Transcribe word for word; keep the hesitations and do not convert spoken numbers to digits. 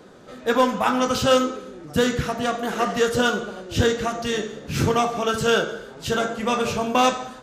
এবং বাংলাদেশের যেই খাতে আপনি হাত দিয়েছেন সেই খাতটি সোনা ফলেছে, সেটা কিভাবে সম্ভব?